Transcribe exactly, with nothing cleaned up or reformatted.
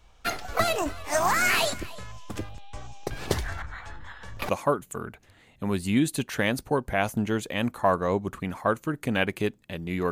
the Hartford, and was used to transport passengers and cargo between Hartford, Connecticut and New York